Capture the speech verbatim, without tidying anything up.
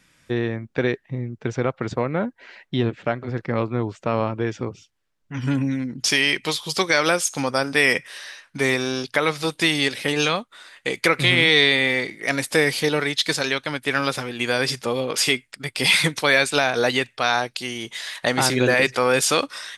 en, tre- en tercera persona y el Franco es el que más me gustaba de esos. Ujú, sí, pues justo que hablas como tal de del Call of Duty y el Halo, eh, creo Ujú. que en este Halo Reach que salió que metieron las habilidades y todo, sí, de que podías la, la jetpack y la invisibilidad y Ándale. todo eso,